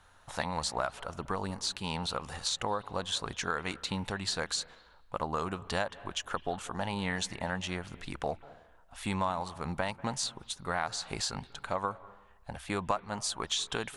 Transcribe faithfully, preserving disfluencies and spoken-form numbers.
Nothing was left of the brilliant schemes of the historic legislature of eighteen thirty-six, but a load of debt which crippled for many years the energy of the people, a few miles of embankments which the grass hastened to cover, and a few abutments which stood